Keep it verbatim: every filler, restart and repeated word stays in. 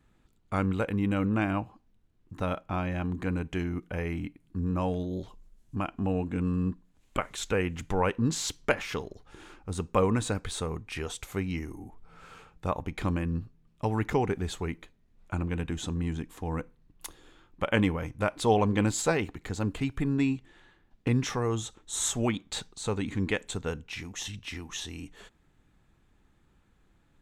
I'm letting you know now that I am going to do a Noel Matt Morgan Backstage Brighton special as a bonus episode just for you. That'll be coming. I'll record it this week and I'm going to do some music for it. But anyway, that's all I'm going to say because I'm keeping the intros sweet so that you can get to the juicy, juicy